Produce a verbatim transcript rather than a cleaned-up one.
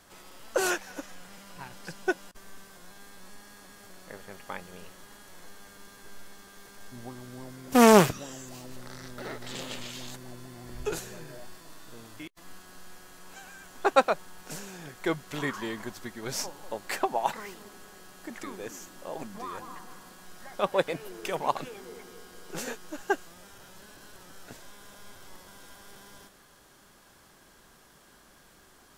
Hat. It was gonna find me. Completely inconspicuous. Oh, come on. Could do this. Oh dear. Oh wait, come on.